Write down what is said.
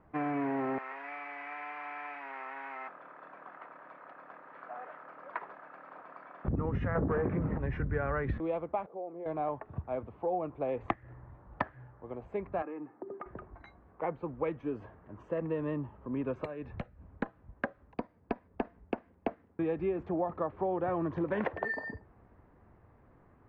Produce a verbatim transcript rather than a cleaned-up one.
No sharp braking and I should be alright. So we have it back home here now. I have the fro in place. We're going to sink that in, grab some wedges and send them in from either side. The idea is to work our fro down until eventually